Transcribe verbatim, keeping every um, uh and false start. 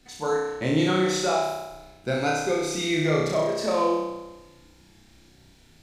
and you know your stuff, then let's go see you go toe to toe